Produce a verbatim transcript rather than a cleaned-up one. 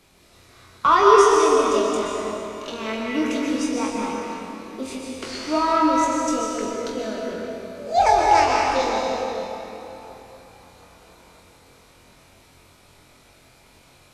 I'll use it in the daytime, and you can use it at night. If you promise to take good care of it. You gotta be.